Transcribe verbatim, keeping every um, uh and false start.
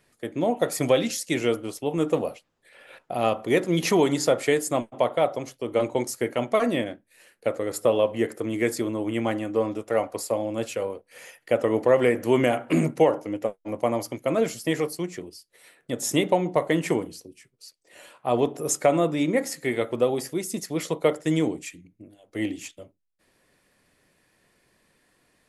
Но как символический жест, безусловно, это важно. А при этом ничего не сообщается нам пока о том, что гонконгская компания, которая стала объектом негативного внимания Дональда Трампа с самого начала, которая управляет двумя портами там, на Панамском канале, что с ней что-то случилось. Нет, с ней, по-моему, пока ничего не случилось. А вот с Канадой и Мексикой, как удалось выяснить, вышло как-то не очень прилично.